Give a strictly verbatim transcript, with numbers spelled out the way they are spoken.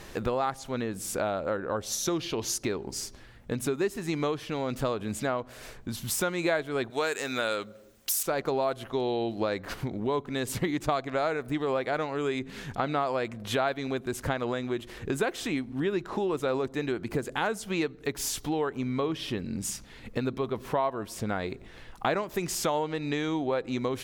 The last one is uh, our, our social skills. And so this is emotional intelligence. Now, some of you guys are like, what in the psychological, like, wokeness are you talking about? People are like, I don't really, I'm not, like, jiving with this kind of language. It's actually really cool as I looked into it, because as we explore emotions in the book of Proverbs tonight, I don't think Solomon knew what emotional